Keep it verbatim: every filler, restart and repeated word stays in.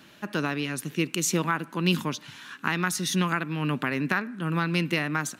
todavía. Es decir, que ese hogar con hijos además es un hogar monoparental. Normalmente, además,